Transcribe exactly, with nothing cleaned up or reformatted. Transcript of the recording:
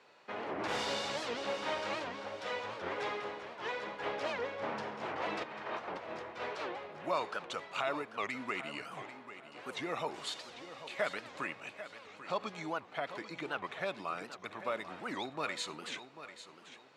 Welcome to Pirate Money Radio with your host, Kevin Freeman, helping you unpack the economic headlines and providing real money solutions.